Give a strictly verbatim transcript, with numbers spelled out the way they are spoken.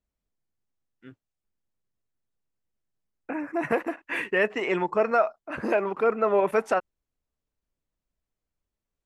مم. يعني انت المقارنة المقارنة ما وقفتش